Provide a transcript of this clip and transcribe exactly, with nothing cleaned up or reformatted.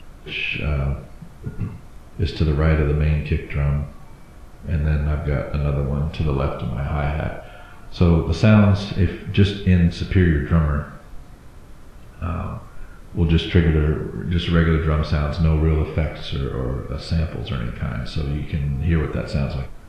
which uh, is to the right of the main kick drum, and then I've got another one to the left of my hi-hat. So the sounds, if just in Superior Drummer, uh, will just trigger the, just regular drum sounds, no real effects or, or uh, samples or any kind, so you can hear what that sounds like.